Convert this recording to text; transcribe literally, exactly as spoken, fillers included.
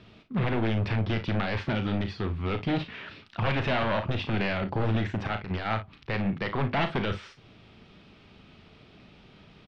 Halloween tangiert die meisten also nicht so wirklich. Heute ist ja aber auch nicht nur der gruseligste Tag im Jahr, denn der Grund dafür, dass